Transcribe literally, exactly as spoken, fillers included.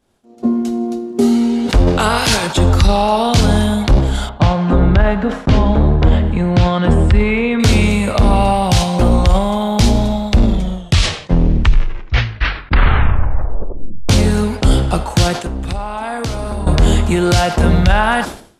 I heard you calling on the megaphone. You wanna see me all alone. You are quite the pyro. You light the match.